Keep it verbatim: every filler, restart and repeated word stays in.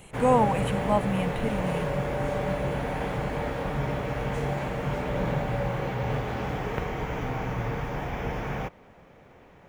Go if you love me and pity me.